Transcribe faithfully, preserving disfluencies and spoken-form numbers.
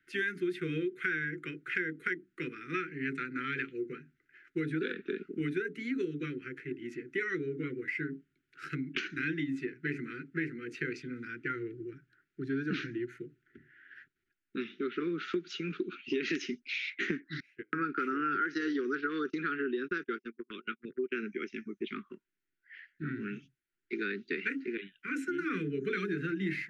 机缘足球快搞快快搞完了，人家咱拿了俩欧冠。我觉得，对对我觉得第一个欧冠我还可以理解，第二个欧冠我是很难理解，为什么为什么切尔西能拿第二个欧冠？我觉得就很离谱。嗯，有时候说不清楚这些事情，他们可能，而且有的时候经常是联赛表现不好，然后欧战的表现会非常好。嗯，这个对，这个阿森纳我不了解他的历史，